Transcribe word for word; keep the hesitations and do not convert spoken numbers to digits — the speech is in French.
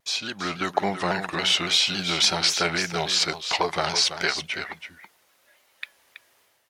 Possible de convaincre ceux-ci de s'installer dans cette province perdue.